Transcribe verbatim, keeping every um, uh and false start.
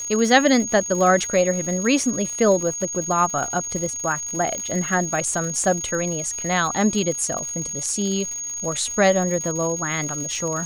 It was evident that the large crater had been recently filled with liquid lava up to this black ledge, and had by some subterraneous canal emptied itself into the sea, or spread under the low land on the shore.